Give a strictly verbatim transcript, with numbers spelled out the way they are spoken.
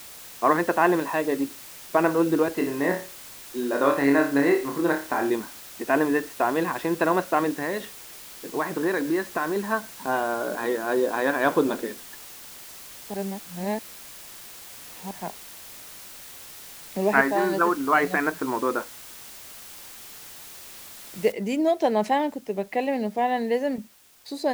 فروح انت اتعلم الحاجه دي. فانا بنقول دلوقتي للناس الادوات اهي نازله اهي، المفروض انك تتعلمها، تتعلم ازاي تستعملها، عشان انت لو ما استعملتهاش واحد غيرك بيستعملها هي... هي... هي... هياخد مكانك. عايزين نزود الوعي بتاع الناس في الموضوع ده. دي النقطة أنا فعلا كنت بتكلم إنه فعلا لازم، خصوصا